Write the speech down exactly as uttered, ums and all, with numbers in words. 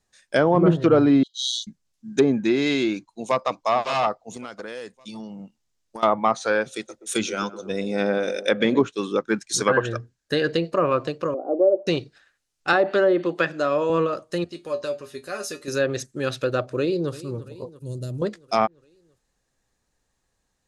É uma mistura ali, dendê, com vatapá, com vinagrete, e um, uma massa é feita com feijão também. É, é bem gostoso, acredito que você vai gostar. Tem, eu tenho que provar, eu tenho que provar. Agora sim. Aí, peraí, por perto da orla, tem tipo hotel pra ficar? Se eu quiser me, me hospedar por aí, não, não, não mandar muito? Ah,